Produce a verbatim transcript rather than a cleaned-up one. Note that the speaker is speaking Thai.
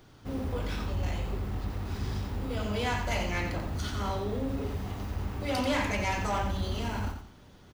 กูควรทำไงกูยังไม่อยากแต่งงานกับเขากูยังไม่อยากแต่งงานตอนนี้อ่ะ